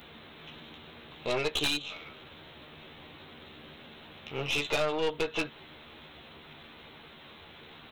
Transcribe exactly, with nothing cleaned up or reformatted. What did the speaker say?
and the key. And she's got a little bit to